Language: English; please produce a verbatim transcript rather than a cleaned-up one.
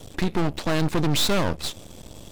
people plan for themselves.